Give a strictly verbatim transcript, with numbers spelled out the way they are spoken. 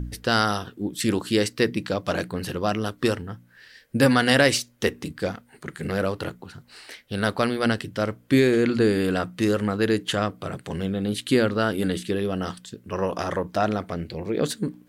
esta cirugía estética para conservar la pierna de manera estética, porque no era otra cosa, en la cual me iban a quitar piel de la pierna derecha para ponerla en la izquierda, y en la izquierda iban a, a rotar la pantorrilla. O sea,